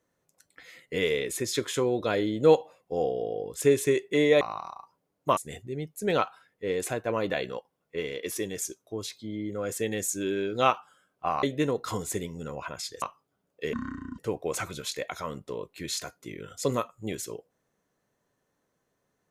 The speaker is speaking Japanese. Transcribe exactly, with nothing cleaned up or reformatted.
えー、摂食障害の生成 エーアイ、まあですね。で、みっつめが、えー、埼玉医大の、えー、エスエヌエス、公式の エスエヌエス が、でのカウンセリングのお話です。えー、投稿を削除してアカウントを休止したっていう、そんなニュースを